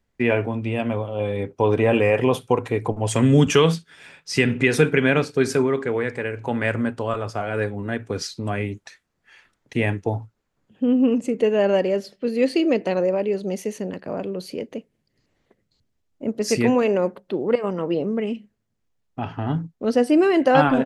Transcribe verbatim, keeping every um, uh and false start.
Sí, algún día me eh, podría leerlos porque como son muchos, si empiezo el primero estoy seguro que voy a querer comerme toda la saga de una y pues no hay tiempo. Sí te tardarías, pues yo sí me tardé varios meses en acabar los siete. Empecé como Siete. en octubre o noviembre. Ajá. O sea, sí me aventaba como Ah,